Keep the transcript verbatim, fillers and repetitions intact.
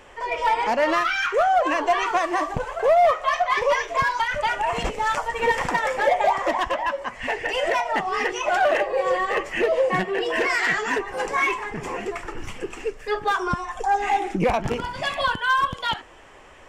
Ara na. Woo! Nadali pa na. Woo! Grabe.